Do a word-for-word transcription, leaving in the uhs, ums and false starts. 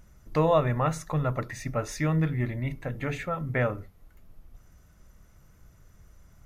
Todo además con la participación del violinista Joshua Bell.